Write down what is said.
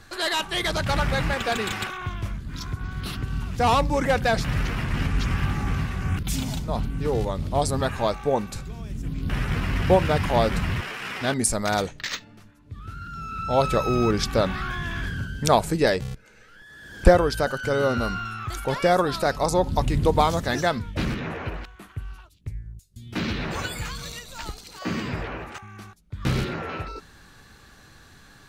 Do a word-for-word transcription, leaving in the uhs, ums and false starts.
Legalább téged akarnak megmenteni! Te hamburgertest! Na, jó van. Az meg meghalt, pont. Pont meghalt. Nem hiszem el. Atya úristen. Na, figyelj. Terroristákat kell ölnöm. A terroristák azok, akik dobálnak engem?